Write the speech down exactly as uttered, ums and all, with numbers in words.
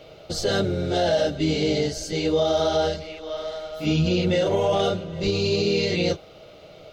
سمى بالسواك فيه من ربي رضا